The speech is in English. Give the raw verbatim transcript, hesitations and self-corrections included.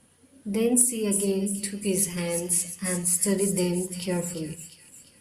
Then she again took his hands and studied them carefully.